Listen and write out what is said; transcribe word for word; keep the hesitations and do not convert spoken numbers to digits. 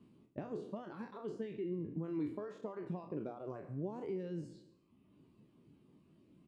That was fun. I, I was thinking when we first started talking about it, like, what is